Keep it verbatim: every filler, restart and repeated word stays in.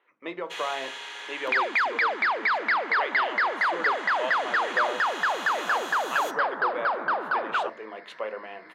Maybe I'll try it. Maybe I'll wait and see what I do. But right now, it's sort of off my radar. I would rather go back and finish something like Spider-Man